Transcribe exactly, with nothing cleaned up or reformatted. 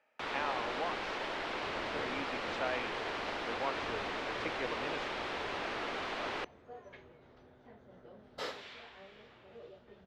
Now watch. Very easy to say to watch a particular ministry.